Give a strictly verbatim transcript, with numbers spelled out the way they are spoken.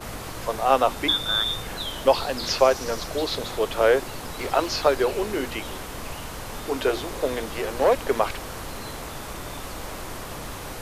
von A nach B noch einen zweiten ganz großen Vorteil. Die Anzahl der unnötigen Untersuchungen, die erneut gemacht